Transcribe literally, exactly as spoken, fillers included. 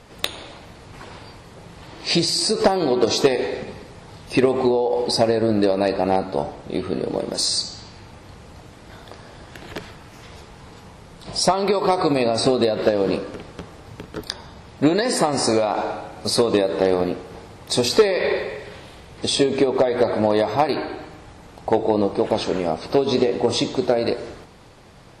必須単語として記録をされるんではないかなというふうに思います。産業革命がそうであったように、ルネサンスがそうであったように、そして宗教改革もやはり高校の教科書には太字でゴシック体で